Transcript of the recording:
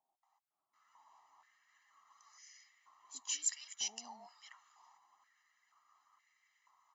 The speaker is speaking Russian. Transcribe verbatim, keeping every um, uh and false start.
Счастливчики умер.